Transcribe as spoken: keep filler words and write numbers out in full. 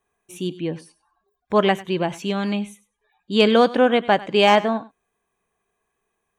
principios, por las privaciones, y el otro repatriado